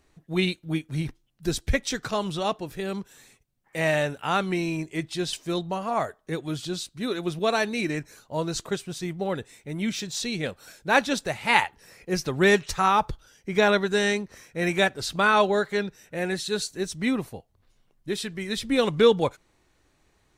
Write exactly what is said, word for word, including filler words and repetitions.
we we we this picture comes up of him, and I mean, it just filled my heart. It was just beautiful. It was what I needed on this Christmas Eve morning, and you should see him. Not just the hat; it's the red top. He got everything, and he got the smile working, and it's just it's beautiful. This should be this should be on a billboard.